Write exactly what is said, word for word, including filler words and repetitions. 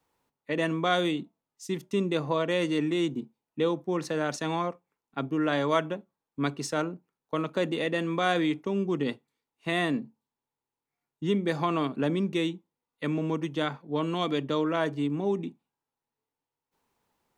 eɗen mbawi siftinde hooreje leydi Léopold Sédar Senghor, Abdoulaye Wade, Macky Sall, kono kadi eɗen mbawi tongude hen yimɓe hono Lamine Gueye e Mamadou Dia wonnoɓe dawlaji mawɗi